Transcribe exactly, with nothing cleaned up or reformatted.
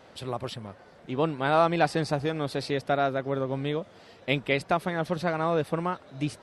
será la próxima. Y bueno, me ha dado a mí la sensación, no sé si estarás de acuerdo conmigo, en que esta Final Four se ha ganado de forma dis-